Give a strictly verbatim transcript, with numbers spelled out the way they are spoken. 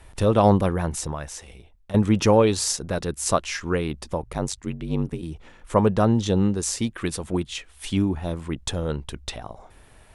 Till down thy ransom, I say, and rejoice that at such rate thou canst redeem thee from a dungeon the secrets of which few have returned to tell.